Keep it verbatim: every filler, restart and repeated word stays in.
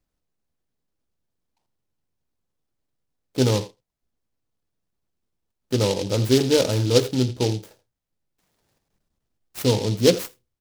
Genau. Genau, und dann sehen wir einen leuchtenden Punkt. So, und jetzt